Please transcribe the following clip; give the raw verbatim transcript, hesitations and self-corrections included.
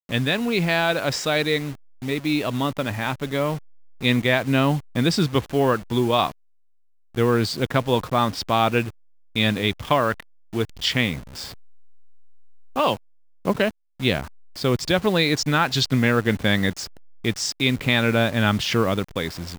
And then we had a sighting maybe a month and a half ago in Gatineau, and this is before it blew up. There was a couple of clowns spotted in a park with chains. Oh, okay. Yeah. So it's definitely, it's not just an American thing. It's it's in Canada and I'm sure other places